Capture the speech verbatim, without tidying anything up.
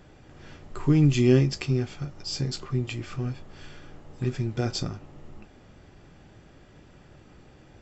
Queen G eight, King F six, Queen G five. Anything better?